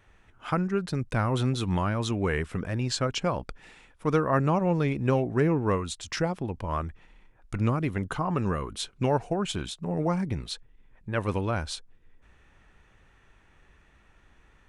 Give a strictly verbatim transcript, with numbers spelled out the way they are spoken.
hundreds and thousands of miles away from any such help, for there are not only no railroads to travel upon, but not even common roads, nor horses, nor wagons. Nevertheless,